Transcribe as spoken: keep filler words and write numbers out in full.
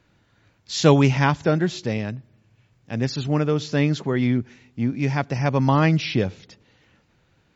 So we have to understand, and this is one of those things where you, you, you have to have a mind shift.